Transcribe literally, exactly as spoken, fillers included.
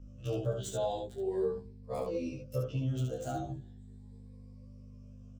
dual purpose dog for probably thirteen years at that time.